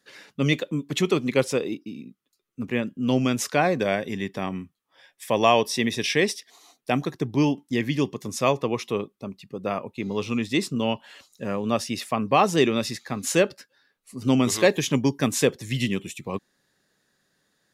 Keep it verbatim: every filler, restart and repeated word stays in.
Но мне почему-то, вот, мне кажется, и, и, например, No Man's Sky, да, или там Fallout семьдесят шесть, там как-то был, я видел потенциал того, что там типа, да, окей, мы ложились здесь, но э, у нас есть фан-база или у нас есть концепт. В No Man's Sky mm-hmm. точно был концепт видения, то есть типа